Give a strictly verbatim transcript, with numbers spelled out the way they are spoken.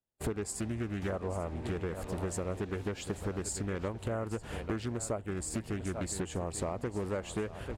فلسطینی دیگر رو هم گرفت. وزارت بهداشت فلسطین اعلام کرد رژیم صهیونیستی طی بیست و چهار ساعت گذشته